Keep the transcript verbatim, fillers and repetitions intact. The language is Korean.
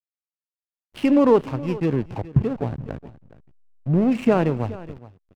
힘으로 자기 죄를 덮으려고 한다. 무시하려고 한다.